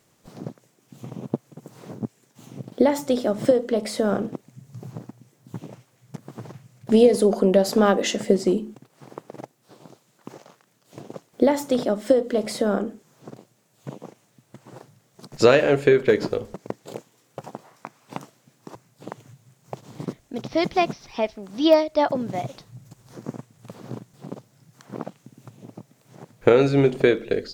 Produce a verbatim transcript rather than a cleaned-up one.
Lass dich auf Philplex hören. Wir suchen das Magische für Sie. Lass dich auf Philplex hören. Sei ein Philplexer. Mit Philplex helfen wir der Umwelt. Hören Sie mit Philplex.